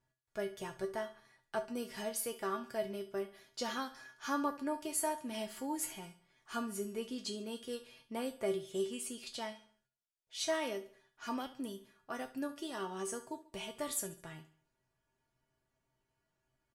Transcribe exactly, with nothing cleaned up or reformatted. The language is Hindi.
पर क्या पता अपने घर से काम करने पर, जहाँ हम अपनों के साथ महफूज हैं, हम जिंदगी जीने के नए तरीके ही सीख जाएं। शायद हम अपनी और अपनों की आवाज़ों को बेहतर सुन पाएं।